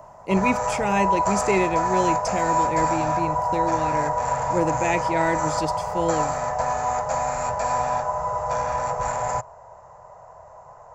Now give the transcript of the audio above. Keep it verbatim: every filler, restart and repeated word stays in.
And we've tried, like we stayed at a really terrible Airbnb in Clearwater where the backyard was just full of